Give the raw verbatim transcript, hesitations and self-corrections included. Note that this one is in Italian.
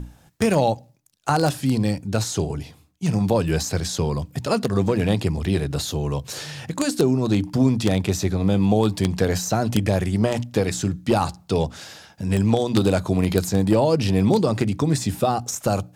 Però alla fine da soli. Io non voglio essere solo e tra l'altro non voglio neanche morire da solo. E questo è uno dei punti anche secondo me molto interessanti da rimettere sul piatto nel mondo della comunicazione di oggi, nel mondo anche di come si fa startup